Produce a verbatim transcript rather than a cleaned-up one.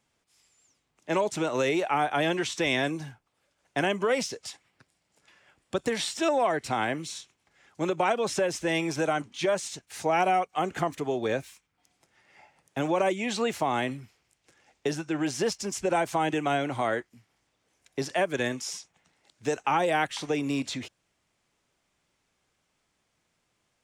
And ultimately, I, I understand and I embrace it. But there still are times when the Bible says things that I'm just flat out uncomfortable with. And what I usually find is that the resistance that I find in my own heart is evidence that I actually need to